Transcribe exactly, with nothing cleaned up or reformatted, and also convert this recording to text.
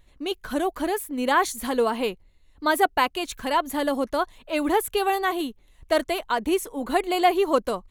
मी खरोखरच निराश झालो आहे. माझं पॅकेज खराब झालं होतं एवढंच केवळ नाही, तर ते आधीच उघडलेलंही होतं!